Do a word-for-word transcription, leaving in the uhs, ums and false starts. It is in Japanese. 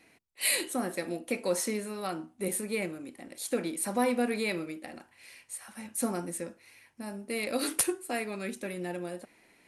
そうなんですよ。もう結構シーズンワンデスゲームみたいな。一人サバイバルゲームみたいな。サバイ、そうなんですよ。なんで、本当最後の一人になるまで